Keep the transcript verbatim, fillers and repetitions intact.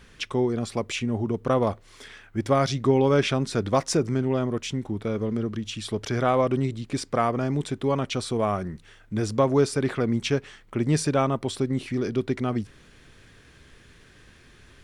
i na slabší nohu doprava. Vytváří gólové šance dvacet v minulém ročníku, to je velmi dobrý číslo. Přihrává do nich díky správnému citu a načasování. Nezbavuje se rychle míče, klidně si dá na poslední chvíli i dotyk navíc.